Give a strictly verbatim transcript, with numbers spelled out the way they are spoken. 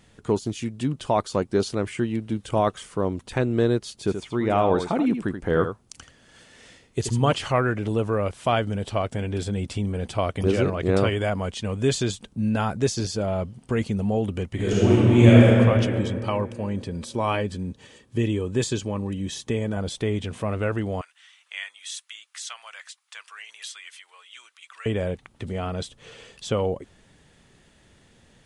Since you do talks like this, and I'm sure you do talks from ten minutes to, to three, three hours, how do you prepare? It's, it's much harder to deliver a five-minute talk than it is an eighteen-minute talk in general. It? I can yeah. tell you that much. You know, this is not. This is uh, breaking the mold a bit because when we have the crutch of using PowerPoint and slides and video, this is one where you stand on a stage in front of everyone and you speak somewhat extemporaneously, if you will. You would be great at it, to be honest. So